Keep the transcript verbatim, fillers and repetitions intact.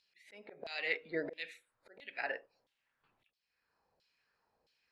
think about it, you're going to forget about it.